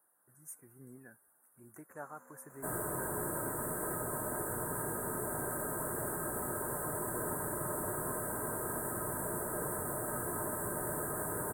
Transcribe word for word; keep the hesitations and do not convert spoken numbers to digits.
Après ses disques vinyles, il déclara posséder une